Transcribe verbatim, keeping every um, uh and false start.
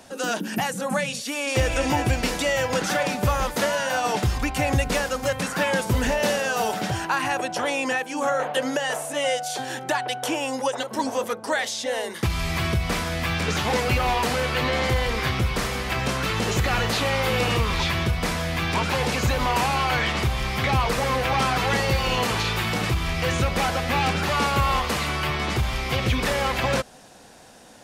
As the race year, the movement began when Trayvon fell. We came together, lift his parents from hell. I have a dream, have you heard the message? Doctor King wouldn't approve of aggression. This world we all living in, it's gotta change. My focus in my heart, got worldwide range. It's about to pop off, if you down for